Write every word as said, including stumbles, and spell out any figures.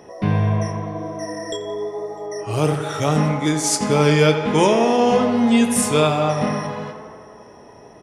Архангельская конница